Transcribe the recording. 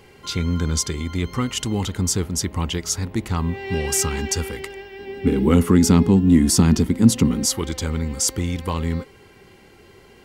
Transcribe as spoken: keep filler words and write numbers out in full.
Qing dynasty, the approach to water conservancy projects had become more scientific. There were, for example, new scientific instruments for determining the speed, volume,